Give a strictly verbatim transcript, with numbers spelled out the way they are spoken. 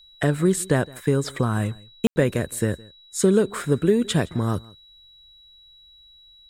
Every step feels fly. eBay gets it. So look for the blue check mark